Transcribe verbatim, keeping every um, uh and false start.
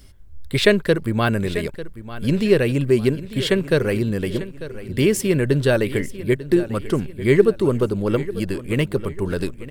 கிஷன்கர் விமான நிலையம் இந்திய ரயில்வேயின் கிஷன்கர் ரயில் நிலையம், தேசிய நெடுஞ்சாலைகள் எட்டு மற்றும் எழுபத்து ஒன்பது மூலம் இது இணைக்கப்பட்டுள்ளது.